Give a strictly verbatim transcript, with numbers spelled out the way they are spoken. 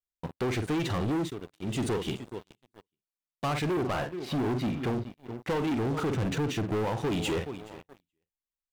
都是非常优秀的评剧作品。八十六版《西游记》中，赵丽蓉客串车迟国王后一角。